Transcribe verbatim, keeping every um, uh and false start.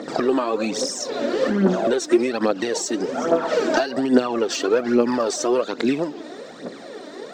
كله مع وجيز. ناس كبيره معديه السن، قال مين اولى الشباب اللي هم الثوره كانت ليهم